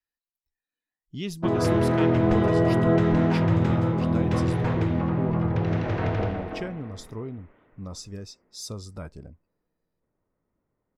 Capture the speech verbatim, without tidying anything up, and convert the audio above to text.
Есть богословская гипотеза, что человек рождается здоровым органом, по умолчанию настроенным на связь с Создателем.